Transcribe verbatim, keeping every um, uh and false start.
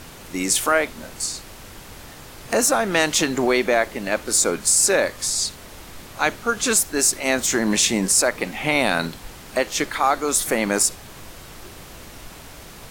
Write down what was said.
these fragments. As I mentioned way back in episode six, I purchased this answering machine secondhand at Chicago's famous